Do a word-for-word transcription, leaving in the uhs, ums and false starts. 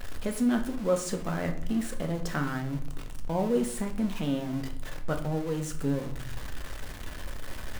His method was to buy a piece at a time, always second-hand, but always good.